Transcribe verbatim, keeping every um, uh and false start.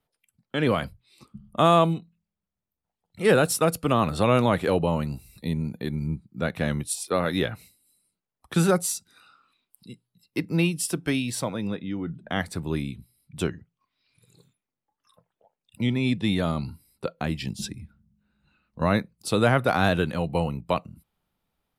Anyway, um, yeah, that's that's bananas. I don't like elbowing in in that game. It's uh, yeah, because that's it needs to be something that you would actively do. You need the um the agency, right? So they have to add an elbowing button.